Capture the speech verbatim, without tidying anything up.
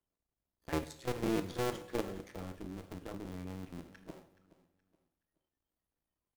Thanks to the exhaust turbocharger with a W engine.